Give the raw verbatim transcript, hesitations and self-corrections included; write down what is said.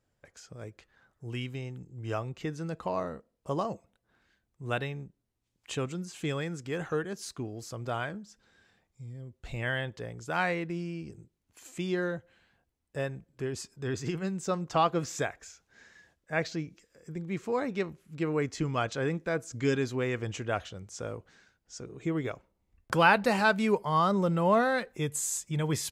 Like leaving young kids in the car alone, letting children's feelings get hurt at school sometimes, you know, parent anxiety, fear, and there's there's even some talk of sex. Actually, I think before I give give away too much, I think that's good as way of introduction. So so here we go. Glad to have you on, Lenore. It's, you know, we